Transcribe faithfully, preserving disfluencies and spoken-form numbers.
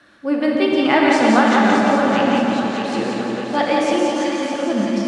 We've been thinking ever so much about coordinating, but it seems as if we couldn't.